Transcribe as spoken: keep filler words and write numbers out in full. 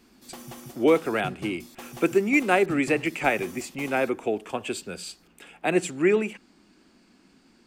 work around here. But the new neighbour is educated, this new neighbour called consciousness. And it's really